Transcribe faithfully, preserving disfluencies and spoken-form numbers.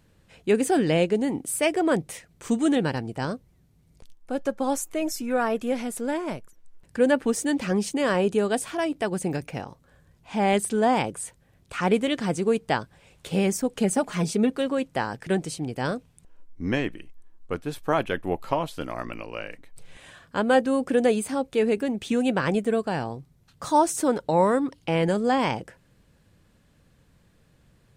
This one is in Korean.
여기서 leg는 segment, 부분을 말합니다. But the boss thinks your idea has legs. 그러나 보스는 당신의 아이디어가 살아있다고 생각해요. has legs, 다리들을 가지고 있다. 계속해서 관심을 끌고 있다. 그런 뜻입니다. Maybe, but this project will cost an arm and a leg. 아마도 그러나 이 사업 계획은 비용이 많이 들어가요. cost an arm and a leg.